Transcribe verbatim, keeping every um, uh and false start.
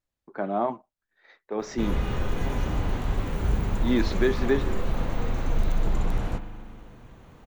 o canal. Então, assim, isso, veja, veja.